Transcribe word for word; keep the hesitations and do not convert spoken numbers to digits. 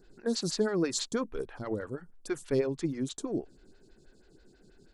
necessarily stupid, however, to fail to use tools.